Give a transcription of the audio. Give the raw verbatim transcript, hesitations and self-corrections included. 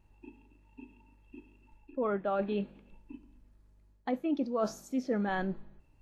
Poor doggy. I think it was Scissorman